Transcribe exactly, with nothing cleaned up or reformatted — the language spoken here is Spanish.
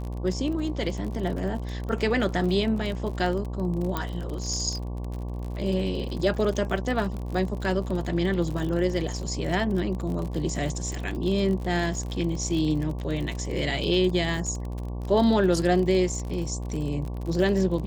Pues sí, muy interesante, la verdad. Porque bueno, también va enfocado como a los eh, ya por otra parte va, va enfocado como también a los valores de la sociedad, ¿no? En cómo utilizar estas herramientas, quiénes sí no pueden acceder a ellas, cómo los grandes, este, los grandes go-